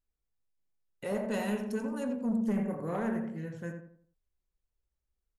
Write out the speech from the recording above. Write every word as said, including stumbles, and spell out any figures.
É perto, eu não lembro quanto tempo agora, que já faz